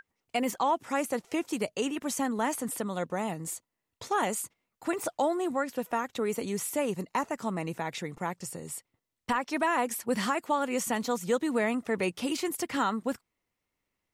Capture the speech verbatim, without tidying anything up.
And is all priced at fifty to eighty percent less than similar brands. Plus, Quince only works with factories that use safe and ethical manufacturing practices. Pack your bags with high-quality essentials you'll be wearing for vacations to come with